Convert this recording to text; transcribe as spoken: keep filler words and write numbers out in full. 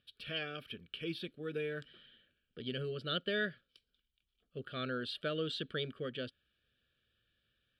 Taft and Kasich were there. But you know who was not there? O'Connor's fellow Supreme Court Justice.